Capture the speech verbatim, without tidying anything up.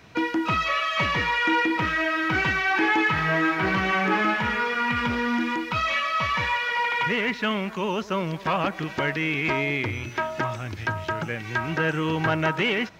దేశం కోసం పాటుపడే మహనీయులెందరూ మన దేశ